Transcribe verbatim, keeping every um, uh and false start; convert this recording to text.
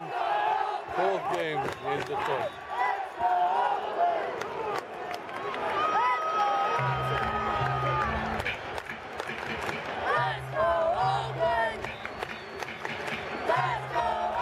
Fourth game is the toss.